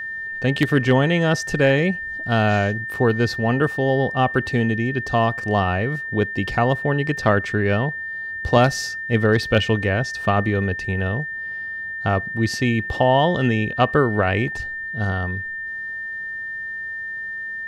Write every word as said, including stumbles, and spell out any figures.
Thank you for joining us today uh, for this wonderful opportunity to talk live with the California Guitar Trio, plus a very special guest, Fabio Matino. Uh, we see Paul in the upper right. Um,